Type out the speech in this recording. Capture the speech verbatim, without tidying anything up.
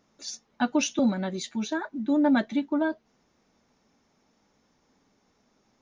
acostumen a disposar d'una matrícula